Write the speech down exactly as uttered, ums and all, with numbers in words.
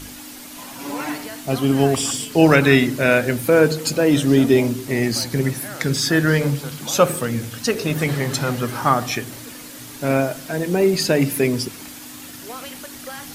As we've already uh, inferred, today's reading is going to be considering suffering, particularly thinking in terms of hardship. Uh, and it may say things